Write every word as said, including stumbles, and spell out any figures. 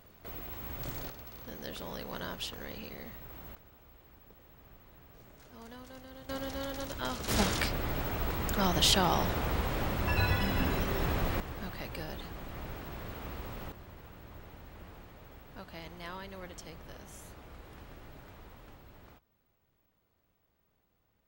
Then there's only one option right here. Oh no no no no no no no no no! Oh fuck! Oh, the shawl. Okay, good. Okay, and now I know where to take this.